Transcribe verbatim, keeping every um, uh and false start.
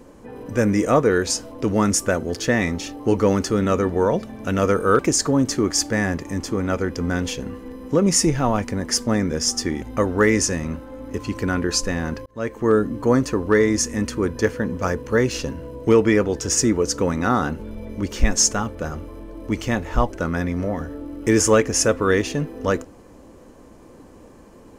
Then the others, the ones that will change, will go into another world, another Earth. It's going to expand into another dimension. Let me see how I can explain this to you. A raising, if you can understand. Like we're going to raise into a different vibration. We'll be able to see what's going on. We can't stop them. We can't help them anymore. It is like a separation, like